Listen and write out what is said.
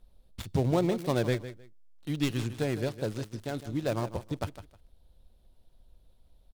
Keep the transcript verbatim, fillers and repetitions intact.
Puis pour moi, même si on avait eu des résultats inverses, c'est-à-dire que les camps du oui l'avaient emporté par